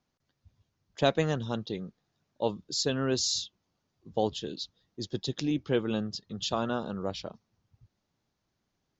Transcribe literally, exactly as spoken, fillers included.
Trapping and hunting of cinereous vultures is particularly prevalent in China and Russia.